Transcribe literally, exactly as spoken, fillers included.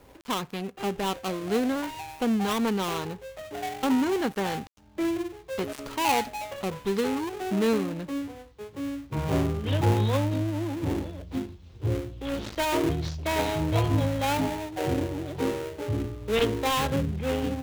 talking about a lunar phenomenon, a moon event. It's called a blue moon. Blue moon, you saw me standing alone without a dream.